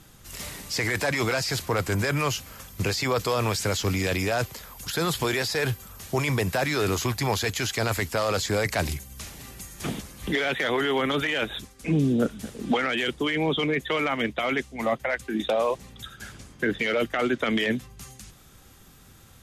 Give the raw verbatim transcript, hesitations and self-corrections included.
Secretario, gracias por atendernos. Reciba toda nuestra solidaridad. ¿Usted nos podría hacer un inventario de los últimos hechos que han afectado a la ciudad de Cali? Gracias, Julio. Buenos días. Bueno, ayer tuvimos un hecho lamentable, como lo ha caracterizado el señor alcalde también.